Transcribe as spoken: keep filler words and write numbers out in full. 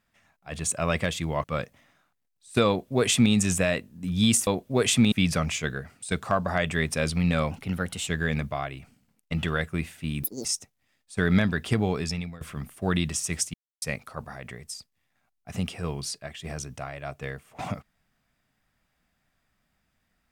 I just, I like how she walked. But so what she means is that the yeast, what she means feeds on sugar. So carbohydrates, as we know, convert to sugar in the body and directly feed yeast. So remember, kibble is anywhere from forty to sixty percent carbohydrates. I think Hills actually has a diet out there for